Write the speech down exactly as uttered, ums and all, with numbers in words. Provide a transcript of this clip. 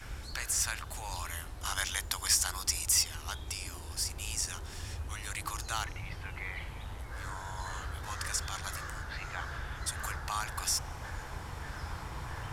Pezza il cuore aver letto questa notizia. Addio Sinisa, voglio ricordarti, visto che il mio, il mio podcast parla di musica, su quel palco